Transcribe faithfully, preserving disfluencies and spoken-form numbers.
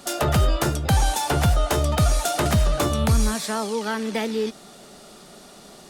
Мына жалған дәлел